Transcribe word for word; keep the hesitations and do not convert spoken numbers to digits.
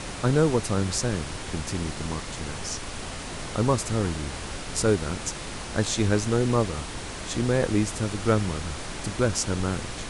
I know what I am saying, continued the Marchioness. I must hurry you, so that, as she has no mother, she may at least have a grandmother to bless her marriage.